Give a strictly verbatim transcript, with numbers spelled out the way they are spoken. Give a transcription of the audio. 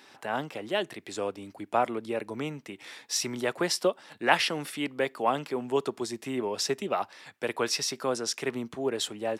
anche agli altri episodi in cui parlo di argomenti simili a questo, lascia un feedback o anche un voto positivo se ti va. Per qualsiasi cosa scrivi pure sugli altri